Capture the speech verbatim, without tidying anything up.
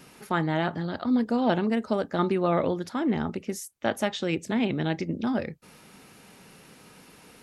find that out. They're like, oh my God, I'm going to call it Gumbiwara all the time now because that's actually its name and I didn't know.